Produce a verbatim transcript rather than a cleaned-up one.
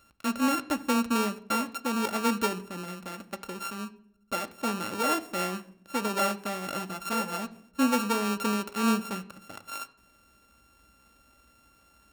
Internet to think me of best that he ever did for my gratification, but for my welfare, for the welfare of us all, he was willing to make any sacrifice.